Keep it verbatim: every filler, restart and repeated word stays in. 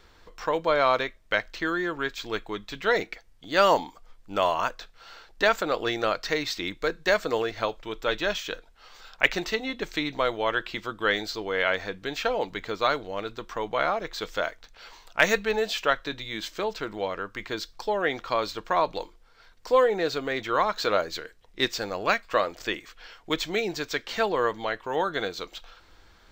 probiotic, bacteria-rich liquid to drink. Yum! Not. Definitely not tasty, but definitely helped with digestion. I continued to feed my water kefir grains the way I had been shown because I wanted the probiotics effect. I had been instructed to use filtered water because chlorine caused a problem. Chlorine is a major oxidizer. It's an electron thief, which means it's a killer of microorganisms.